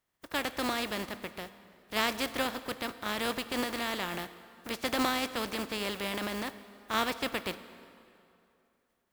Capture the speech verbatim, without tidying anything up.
കടത്തുമായി ബന്ധപ്പെട്ട് രാജ്യദ്രോഹക്കുറ്റം ആരോപിക്കുന്നതിനാലാണ് വിശദമായ ചോദ്യം ചെയ്യൽ വേണമെന്ന് ആവശ്യപ്പെട്ടിരുന്നത്.